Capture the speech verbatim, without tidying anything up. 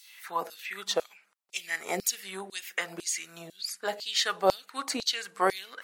for the future. In an interview with N B C News, Lakeisha Burke, who teaches Braille